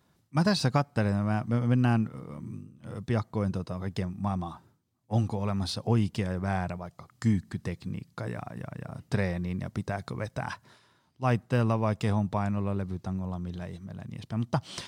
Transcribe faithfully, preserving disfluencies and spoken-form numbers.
Mä tässä katselen, me mennään piakkoin tota, kaikkien maailman, onko olemassa oikea ja väärä vaikka kyykkytekniikka ja, ja, ja treenin ja pitääkö vetää laitteella vai kehonpainolla, levytangolla, millä ihmeellä niin edespäin. Mutta